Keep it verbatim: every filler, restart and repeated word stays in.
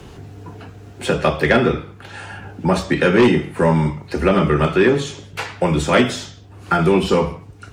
set up the candle. Must be away from the flammable materials on the sides and also